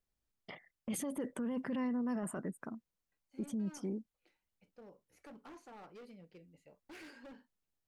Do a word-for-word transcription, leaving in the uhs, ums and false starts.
え、それってどれくらいの長さですか？それが、一日。えっと、しかも朝よじに起きるんですよ。